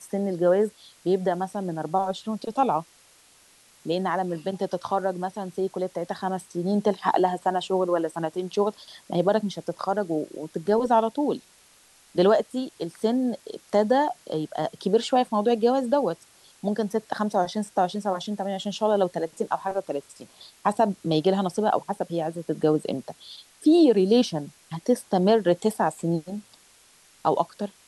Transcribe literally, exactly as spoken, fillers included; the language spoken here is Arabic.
سن الجواز بيبدأ مثلًا من أربعة وعشرين وأنتِ طالعة، لإن على ما البنت تتخرّج مثلًا say الكلية بتاعتها خمس سنين تلحق لها سَنة شغل والّا سنتين شغل، ما هي برضك مش هتتخرّج و وتتجوّز على طول. دلوقتي السن ابتدى يبقى كبير شوية في موضوع الجواز دوّة، ممكن ست خمسة وعشرين، ستة وعشرين، سبعة وعشرين، تمانية وعشرين إن شاء الله لو تلاتين أو حاجة وتلاتين حسب ما ييجي لها نصيبها أو حسب هي عايزة تتجوّز إمتى. في relation هتستمر تسع سنين أو أكتر،